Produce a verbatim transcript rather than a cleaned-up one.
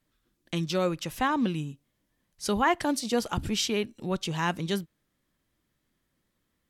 enjoy with your family. So why can't you just appreciate what you have and just